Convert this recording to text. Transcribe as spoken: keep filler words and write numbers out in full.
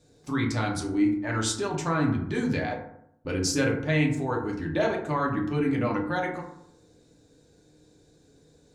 three times a week and are still trying to do that, but instead of paying for it with your debit card, you're putting it on a credit card.